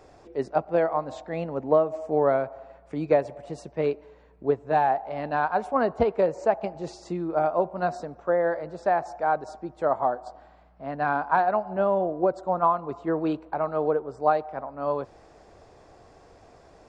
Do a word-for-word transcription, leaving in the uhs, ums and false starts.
is up there on the screen. Would love for uh, for you guys to participate with that. And uh, I just want to take a second just to uh, open us in prayer and just ask God to speak to our hearts. And uh, I don't know what's going on with your week. I don't know what it was like. I don't know if